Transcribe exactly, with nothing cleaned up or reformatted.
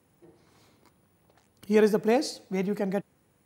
Here is the place where you can get